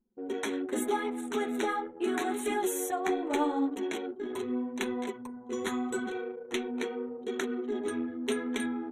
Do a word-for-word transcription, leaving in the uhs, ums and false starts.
'cause life without you would feel so wrong.